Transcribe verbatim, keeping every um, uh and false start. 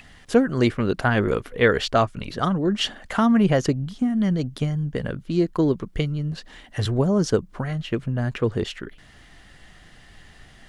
Certainly from the time of Aristophanes onwards, comedy has again and again been a vehicle of opinions as well as a branch of natural history.